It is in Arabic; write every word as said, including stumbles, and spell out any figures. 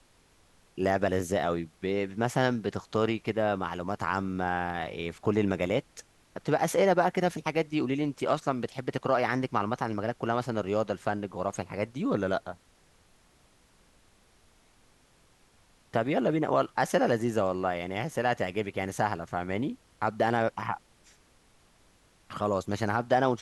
لعبة لذة قوي. ب... مثلا بتختاري كده معلومات عامة، إيه، في كل المجالات. بتبقى أسئلة بقى كده في الحاجات دي. قولي لي انت اصلا بتحبي تقرأي، عندك معلومات عن المجالات كلها، مثلا الرياضة، الفن، الجغرافيا، الحاجات دي ولا لا؟ طب يلا بينا. وال- أسئلة لذيذة والله، يعني أسئلة هتعجبك، يعني سهلة، فاهماني؟ هبدأ انا ه... خلاص ماشي، انا هبدأ انا